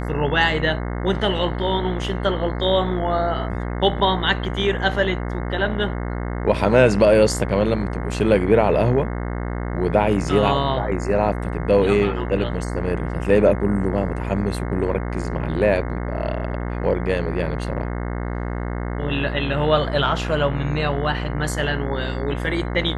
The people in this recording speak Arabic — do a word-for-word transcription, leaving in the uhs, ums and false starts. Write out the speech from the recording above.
في الرباعي ده، وانت الغلطان ومش انت الغلطان وهوبا معاك كتير قفلت والكلام ده. وحماس بقى يا اسطى كمان لما تبقوا شله كبيره على القهوه، وده عايز يلعب وده اه عايز يلعب، فتبداوا يا ايه نهار غالب ابيض. مستمر، فتلاقي بقى كله بقى متحمس وكله مركز مع اللعب، ويبقى حوار جامد يعني بصراحه. وال- اللي هو العشرة لو من مية وواحد مثلا و- والفريق التاني